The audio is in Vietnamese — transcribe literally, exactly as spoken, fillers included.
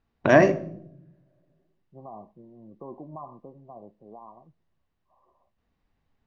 Đấy. Nhưng mà ừ, tôi cũng mong cái này được xảy ra lắm.